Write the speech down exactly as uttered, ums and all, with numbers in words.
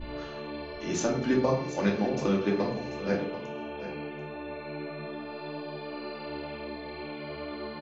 Et ça me plaît pas, honnêtement, ça me plaît pas, réellement. Ouais.